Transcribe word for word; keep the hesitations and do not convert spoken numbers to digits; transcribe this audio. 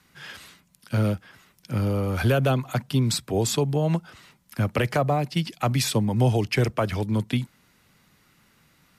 hľadám, akým spôsobom prekabátiť, aby som mohol čerpať hodnoty